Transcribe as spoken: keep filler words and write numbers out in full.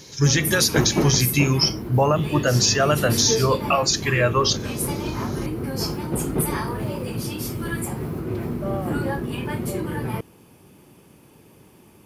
Projectes expositius volen potenciar l'atenció als creadors